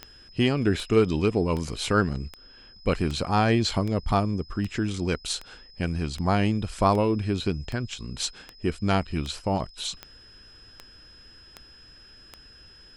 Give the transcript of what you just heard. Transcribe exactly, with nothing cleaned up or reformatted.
He understood little of the sermon, but his eyes hung upon the preacher's lips, and his mind followed his intentions, if not his thoughts.